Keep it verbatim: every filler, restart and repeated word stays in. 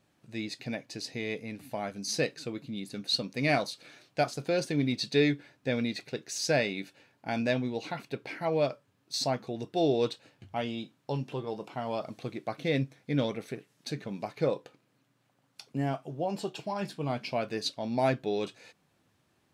these connectors here in five and six, so we can use them for something else. That's the first thing we need to do. Then we need to click save, and then we will have to power cycle the board, that is unplug all the power and plug it back in in order for it to come back up. Now, once or twice when I tried this on my board,